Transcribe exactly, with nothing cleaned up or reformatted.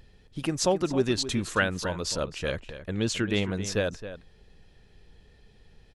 He consulted with his two friends on the subject, and Mister Damon said,